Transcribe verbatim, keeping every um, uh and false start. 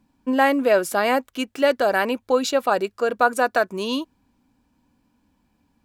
Online वेवसायांत कितल्या तरांनी पयशे फारीक करपाक जातात न्ही!